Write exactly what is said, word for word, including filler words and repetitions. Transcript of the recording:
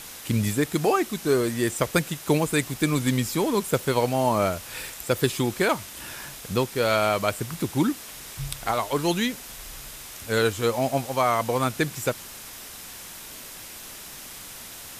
qui me disait que bon, écoute, il euh, y a certains qui commencent à écouter nos émissions, donc ça fait vraiment, euh, ça fait chaud au cœur. Donc, euh, bah, c'est plutôt cool. Alors aujourd'hui, euh, je, on, on va aborder un thème qui s'appelle